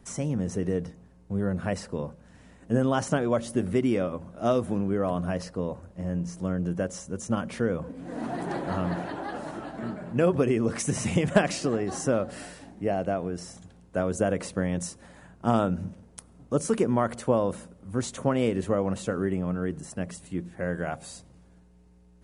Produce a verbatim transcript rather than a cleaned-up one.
same as they did when we were in high school. And then last night we watched the video of when we were all in high school and learned that that's that's not true. Um, nobody looks the same, actually. So, yeah, that was that was that experience. Um, let's look at Mark twelve. Verse twenty-eight is where I want to start reading. I want to read this next few paragraphs.